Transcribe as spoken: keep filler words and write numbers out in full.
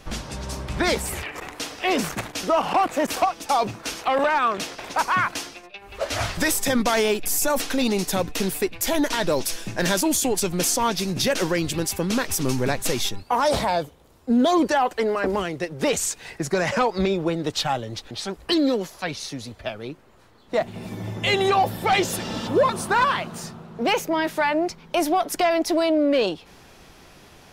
This is the hottest hot tub around. This ten by eight self-cleaning tub can fit ten adults and has all sorts of massaging jet arrangements for maximum relaxation. I have no doubt in my mind that this is going to help me win the challenge. So in your face, Susie Perry. Yeah, in your face! What's that? This, my friend, is what's going to win me.